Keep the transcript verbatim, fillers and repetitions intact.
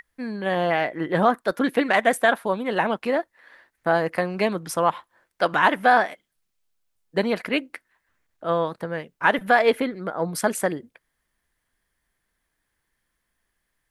آه، اللي هو انت طول الفيلم قاعد عايز تعرف هو مين اللي عمل كده، فكان جامد بصراحة. طب عارف بقى دانيال كريج؟ اه تمام. عارف بقى ايه فيلم او مسلسل؟